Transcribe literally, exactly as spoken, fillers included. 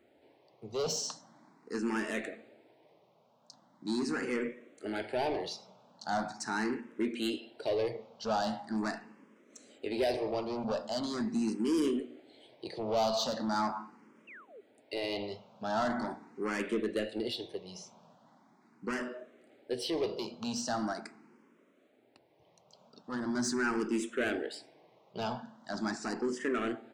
This is my echo. These right here are my parameters. I have time, repeat, color, dry, and wet. If you guys were wondering what any of these mean, you can well check them out in my article where I give a definition for these. But let's hear what the, these sound like. We're going to mess around with these parameters. Now, as my cycle is turned on,